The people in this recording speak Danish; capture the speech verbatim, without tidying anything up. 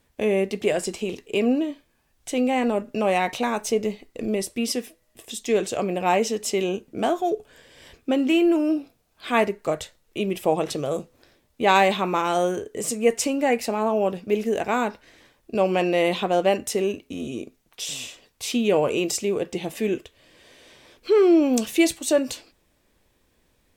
Øh, det bliver også et helt emne, tænker jeg, når, når jeg er klar til det med spiseforstyrrelse og min rejse til madro. Men lige nu har jeg det godt i mit forhold til mad. Jeg har meget, altså jeg tænker ikke så meget over det, hvilket er rart, når man øh, har været vant til i ti år i ens liv, at det har fyldt hmm, firs procent.